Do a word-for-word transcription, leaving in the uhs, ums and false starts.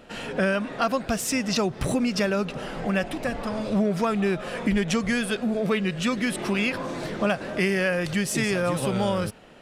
Euh, avant de passer déjà au premier dialogue, on a tout un temps où on voit une, une joggeuse, où on voit une joggeuse courir. Voilà. Et euh, Dieu sait, euh, en ce moment... Euh...